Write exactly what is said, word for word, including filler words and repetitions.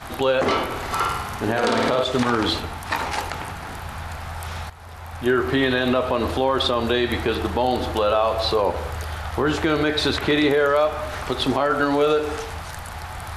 split and have my customers European end up on the floor someday because the bone split out. So we're just going to mix this kitty hair up, put some hardener with it,